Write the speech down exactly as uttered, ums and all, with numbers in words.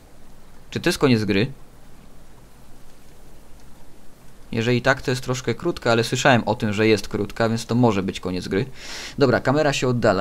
Czy to jest koniec gry? Jeżeli tak, to jest troszkę krótka, ale słyszałem o tym, że jest krótka, więc to może być koniec gry. Dobra, kamera się oddala.